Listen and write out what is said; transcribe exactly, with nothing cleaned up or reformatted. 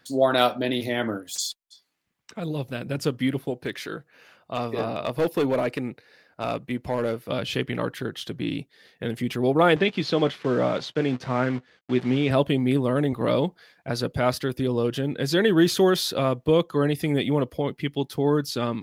worn out many hammers. I love that. That's a beautiful picture of, yeah. uh, of hopefully what I can uh, be part of uh, shaping our church to be in the future. Well, Ryan, thank you so much for uh, spending time with me, helping me learn and grow as a pastor theologian. Is there any resource, uh, book, or anything that you want to point people towards um,